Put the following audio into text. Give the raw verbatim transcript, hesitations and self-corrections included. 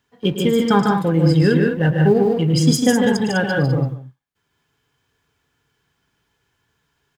est irritante pour les yeux, la peau et le système respiratoire.